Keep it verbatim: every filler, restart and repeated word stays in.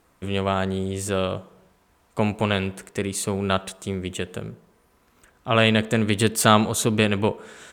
ovlivňování z komponent, které jsou nad tím widgetem. Ale jinak ten widget sám o sobě, nebo